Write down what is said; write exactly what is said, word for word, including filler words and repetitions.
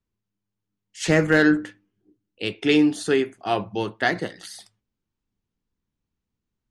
Chevrolet a clean sweep of both titles.